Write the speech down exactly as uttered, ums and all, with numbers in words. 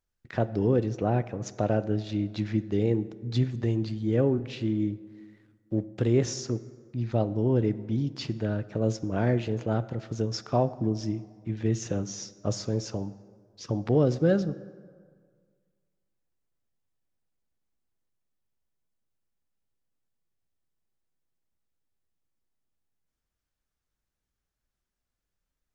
indicadores lá, aquelas paradas de dividend, dividend yield, o preço e valor, EBITDA, aquelas margens lá para fazer os cálculos e, e ver se as ações são, são boas mesmo?